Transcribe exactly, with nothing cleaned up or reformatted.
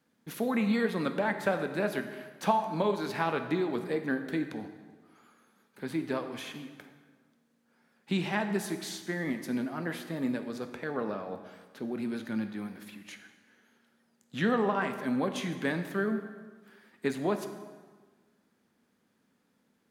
forty years on the backside of the desert taught Moses how to deal with ignorant people because he dealt with sheep. He had this experience and an understanding that was a parallel to what he was going to do in the future. Your life and what you've been through is what's